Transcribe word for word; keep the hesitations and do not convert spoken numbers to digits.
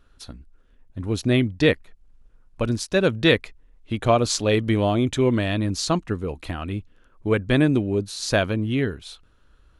and was named Dick. But instead of Dick, he caught a slave belonging to a man in Sumterville County who had been in the woods seven years.